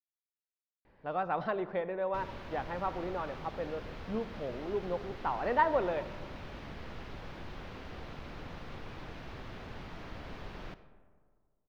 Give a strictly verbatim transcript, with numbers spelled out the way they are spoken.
แล้วก็สามารถรีเควสได้ด้วยว่าอยากให้ผ้าปูที่นอนเนี่ยพับเป็นรูปหงส์รูปนกรูปเต่าได้ได้หมดเลย